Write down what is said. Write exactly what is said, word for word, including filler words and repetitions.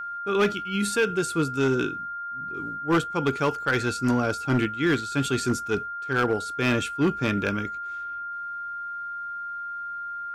But like you said, this was the, the worst public health crisis in the last hundred years, essentially since the terrible Spanish flu pandemic.